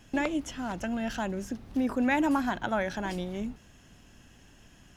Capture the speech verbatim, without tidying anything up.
น่าอิจฉาจังเลยค่ะรู้สึกมีคุณแม่ทำอาหารอร่อยขนาดนี้